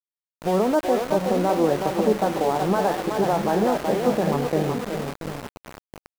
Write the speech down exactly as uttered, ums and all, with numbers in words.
Borondatezko soldaduek osatutako armada txiki bat baino ez dute mantendu.